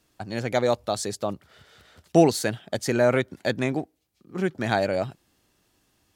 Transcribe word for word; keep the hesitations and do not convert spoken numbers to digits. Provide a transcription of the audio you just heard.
niin se kävi ottaa siis ton pulssin, että sillä ei ole ryt, et niinku rytmihäiriö.